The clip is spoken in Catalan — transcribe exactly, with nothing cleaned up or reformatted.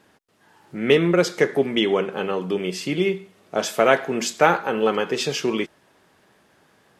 Membres que conviuen en el domicili es farà constar en la mateixa sol·licitud.